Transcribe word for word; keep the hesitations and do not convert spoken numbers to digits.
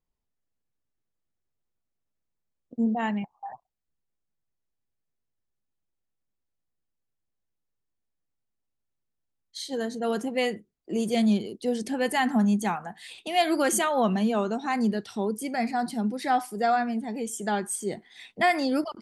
明白明白。是的，是的，我特别理解你，就是特别赞同你讲的。因为如果像我们有的话，你的头基本上全部是要浮在外面才可以吸到气。那你如果